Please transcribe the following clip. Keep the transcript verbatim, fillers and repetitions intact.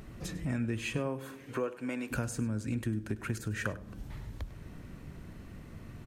And the shelf brought many customers into the crystal shop.